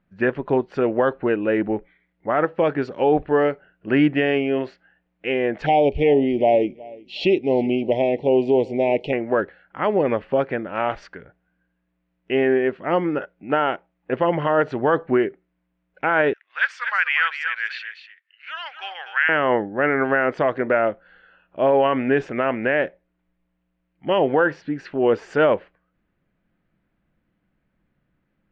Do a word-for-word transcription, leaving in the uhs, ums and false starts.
difficult to work with label. Why the fuck is Oprah, Lee Daniels, and Tyler Perry like shitting on me behind closed doors and now I can't work? I want a fucking Oscar. And if I'm not, if I'm hard to work with, I let somebody else say that shit. You don't go around running around talking about, oh, I'm this and I'm that. My work speaks for itself.